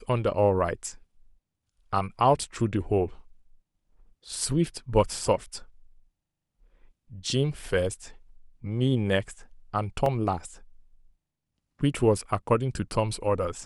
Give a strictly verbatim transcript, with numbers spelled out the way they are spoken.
on the all right, and out through the hole. Swift but soft. Jim first, me next, and Tom last, which was according to Tom's orders.